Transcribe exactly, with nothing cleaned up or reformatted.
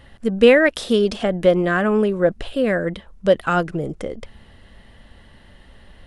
The barricade had been not only repaired, but augmented.